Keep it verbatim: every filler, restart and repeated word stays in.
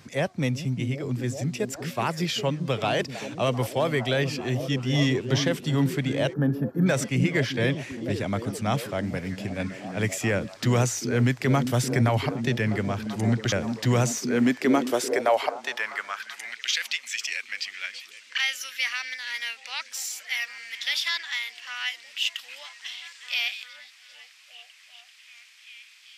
Erdmännchengehege und wir sind jetzt quasi schon bereit. Aber bevor wir gleich hier die Beschäftigung für die Erdmännchen in das Gehege stellen, will ich einmal kurz nachfragen bei den Kindern. Alexia, du hast äh, mitgemacht. Was genau habt ihr denn gemacht? Womit du hast äh, mitgemacht. Was genau habt ihr denn gemacht? Womit beschäftigen sich die Erdmännchen gleich? Also wir haben in einer Box ähm, mit Löchern ein paar Stroh... Äh,